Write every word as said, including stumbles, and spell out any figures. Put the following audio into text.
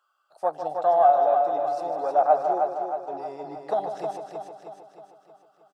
Chaque fois que j'entends à la télévision ou à la radio les, les conneries